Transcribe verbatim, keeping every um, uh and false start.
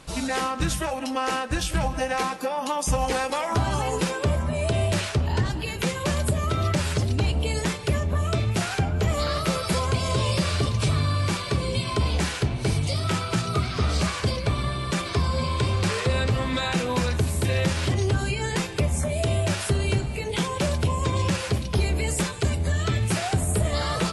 Now this road of mine, this road that I call home, so am I wrong? I'll give you a taste and make it like your birthday. Yeah, no matter what you say, I know you like it sweet, so you can have a cake. Give you something good to say.